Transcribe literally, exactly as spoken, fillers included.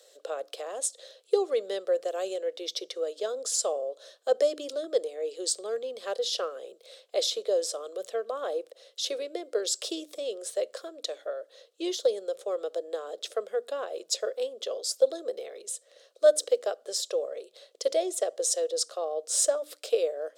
podcast, you'll remember that I introduced you to a young soul, a baby luminary who's learning how to shine. As she goes on with her life, she remembers key things that come to her, usually in the form of a nudge from her guides, her angels, the luminaries. Let's pick up the story. Today's episode is called Self-Care